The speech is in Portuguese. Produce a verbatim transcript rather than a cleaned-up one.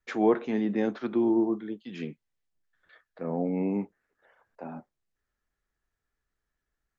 networking ali dentro do, do LinkedIn. Então, tá.